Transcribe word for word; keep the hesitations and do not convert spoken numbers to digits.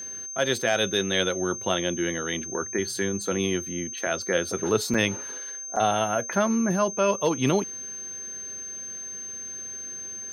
I just added in there that we're planning on doing a Range Workday soon. So any of you Chaz guys that are listening, uh, come help out. Oh, you know what?